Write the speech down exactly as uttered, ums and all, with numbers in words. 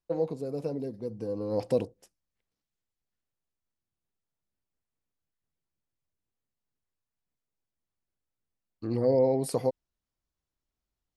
موقف زي ده تعمل ايه بجد؟ يعني انا احترت. إن هو بص حوار.